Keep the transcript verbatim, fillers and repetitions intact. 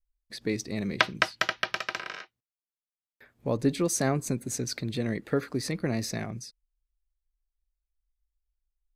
text-based animations. While digital sound synthesis can generate perfectly synchronized sounds,